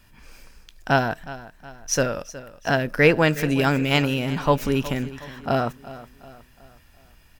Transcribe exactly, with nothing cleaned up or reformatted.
Uh, so a uh, great win for the young Manny, and hopefully he can uh,